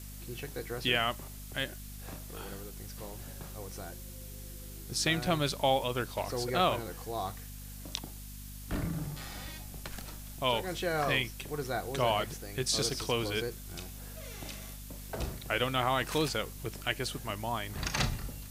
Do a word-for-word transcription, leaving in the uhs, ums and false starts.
Can you check that dresser? Yeah. I, or whatever that thing's called. Oh, what's that? The same uh, time as all other clocks. So we got oh. another clock. Oh, thank What is that? What God. That thing? It's oh, just to close, close it. it? No. I don't know how I close that. With I guess with my mind.